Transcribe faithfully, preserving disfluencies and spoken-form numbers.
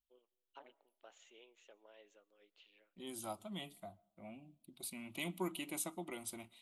com, ai, com paciência mais à noite já. Exatamente, cara. Então, tipo assim, não tem um porquê ter essa cobrança, né?